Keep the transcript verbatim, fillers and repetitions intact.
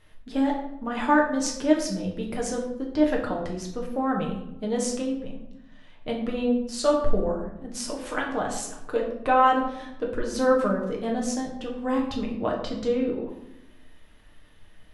Yet my heart misgives me because of the difficulties before me in escaping, and being so poor and so friendless. Good God, the preserver of the innocent, direct me what to do.